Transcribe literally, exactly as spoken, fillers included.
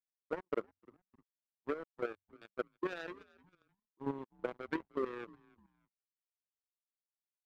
Yo pues me acerqué ahí y cuando vi que